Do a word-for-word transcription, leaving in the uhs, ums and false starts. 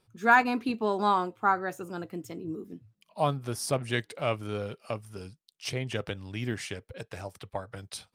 dragging people along, progress is going to continue moving. On the subject of the of the change up in leadership at the health department,